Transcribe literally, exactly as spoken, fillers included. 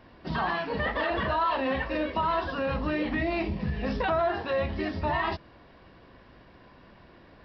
It's not it could possibly be as perfect as passion.